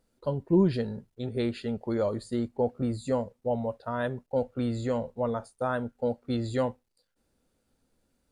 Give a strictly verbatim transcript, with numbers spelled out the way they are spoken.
conclusion in Haitian Creole. You say conclusion one more time, conclusion one last time, conclusion.